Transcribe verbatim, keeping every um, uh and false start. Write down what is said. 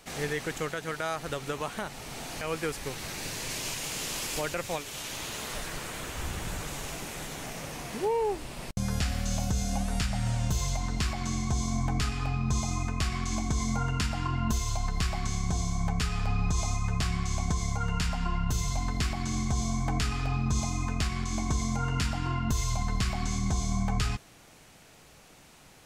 ये देखो छोटा छोटा दबदबा, क्या बोलते हैं उसको, वाटरफॉल।